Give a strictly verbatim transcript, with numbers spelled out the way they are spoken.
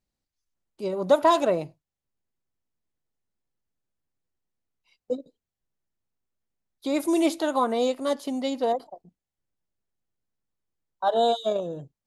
कि Uddhav Thackeray. Chief minister कौन है? एकनाथ शिंदे ही तो है। अरे